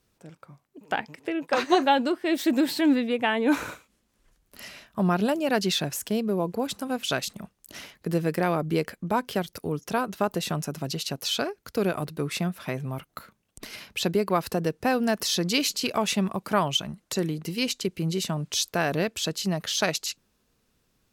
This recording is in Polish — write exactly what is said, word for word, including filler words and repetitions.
Tylko. Tak, tylko pogaduchy przy dłuższym wybieganiu. O Marlenie Radziszewskiej było głośno we wrześniu, gdy wygrała bieg Backyard Ultra dwa tysiące dwadzieścia trzy, który odbył się w Heidmork. Przebiegła wtedy pełne trzydzieści osiem okrążeń, czyli dwieście pięćdziesiąt cztery przecinek sześć